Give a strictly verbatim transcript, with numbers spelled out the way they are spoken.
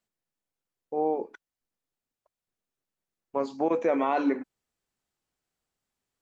أوه، مظبوط يا معلم.